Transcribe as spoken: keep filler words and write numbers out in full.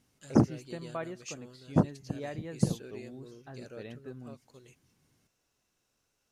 از رگ Existen varias گرمابه شما conexiones نزدیکترین diarias de هیستوری autobús a مرورگرا رو diferentes رو پاک municipios. کنید.